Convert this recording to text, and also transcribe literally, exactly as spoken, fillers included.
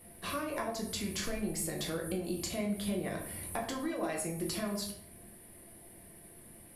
High Altitude Training Center in Iten, Kenya, after realizing the town's